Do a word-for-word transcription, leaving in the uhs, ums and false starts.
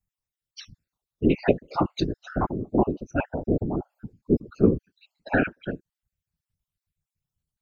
He had come to the town on the second one, who could adapt it.